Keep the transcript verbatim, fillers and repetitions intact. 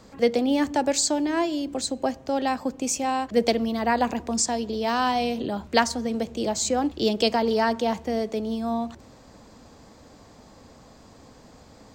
Detenida esta persona y, por supuesto, la justicia determinará las responsabilidades, los plazos de investigación y en qué calidad queda este detenido.